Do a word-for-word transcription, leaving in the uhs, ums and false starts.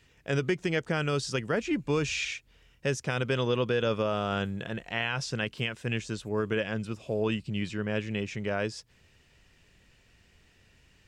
And the big thing I've kind of noticed is like Reggie Bush has kind of been a little bit of a, an, an ass, and I can't finish this word, but it ends with hole. You can use your imagination, guys.